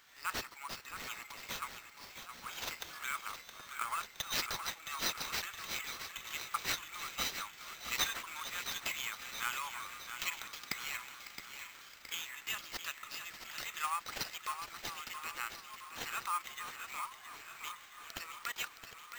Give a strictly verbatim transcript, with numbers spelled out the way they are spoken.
Là, ça commence à devenir intéressant. Vous voyez cette couleur là? Alors là, c'est qu'on la met en synthèse qui est absolument évident. Les deux commencent à se cuire. Mais alors, quelle petite cuillère. Et le dernier stade, comme ça, vous savez, alors après, ça dépend des bananes. Celle-là, par exemple, c'est de moi, mais ça ne veut pas dire